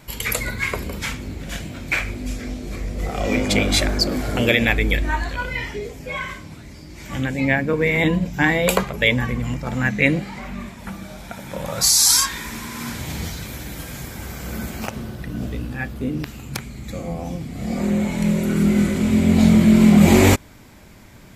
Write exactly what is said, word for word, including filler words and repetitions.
uh, will change siya. So, tanggalin natin yun. So, ang natin gagawin ay patayin natin yung motor natin. Tapos, pinutin natin itong